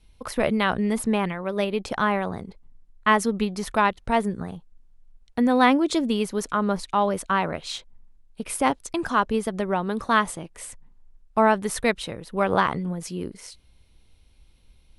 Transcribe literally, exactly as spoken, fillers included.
books written out in this manner related to Ireland, as will be described presently, and the language of these was almost always Irish, except in copies of the Roman classics or of the scriptures where Latin was used.